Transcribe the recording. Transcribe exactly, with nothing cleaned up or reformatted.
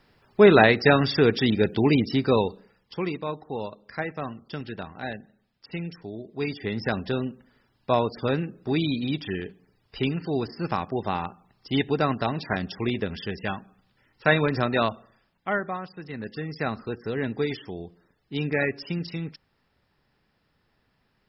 未来将设置一个独立机构，处理包括开放政治档案、清除威权象征、保存不义遗址、平复司法不法及不当党产处理等事项。蔡英文强调，二八事件的真相和责任归属应该清清